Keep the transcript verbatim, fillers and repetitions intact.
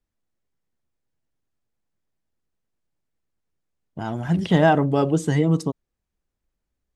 يعني محدش هيعرف بقى. بص هي متفضلة.